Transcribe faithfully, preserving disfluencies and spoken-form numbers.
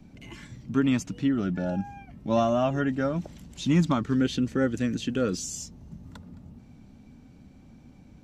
Brittany has to pee really bad. Will I allow her to go? She needs my permission for everything that she does.